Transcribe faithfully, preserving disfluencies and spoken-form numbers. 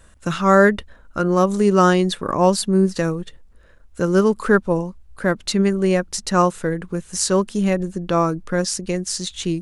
The hard, unlovely lines were all smoothed out. The little cripple crept timidly up to Telford, with the sulky head of the dog pressed against his cheek.